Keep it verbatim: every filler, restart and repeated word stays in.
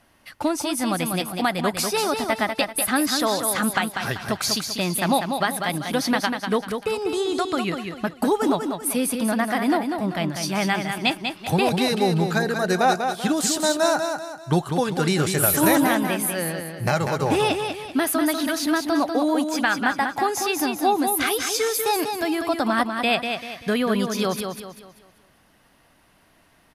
今シーズンもですね、ここまでろくしあいを戦ってさんしょうさんぱい、はい、得失点差もわずかに広島がろくてんリードという、まあ、五分の成績の中での今回の試合なんですね。このゲームを迎えるまでは広島がろくポイントリードしてたんですね。そうなんです。なるほど。で、まあ、そんな広島との大一番、また今シーズンホーム最終戦ということもあって、土曜日曜